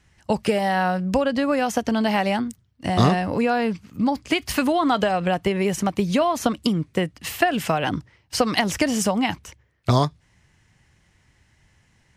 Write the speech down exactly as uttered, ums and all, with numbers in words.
Och eh, både du och jag har sett den under helgen. Eh, uh-huh. Och jag är måttligt förvånad över att det är som att det är jag som inte föll för den. Som älskade säsong ett. Ja.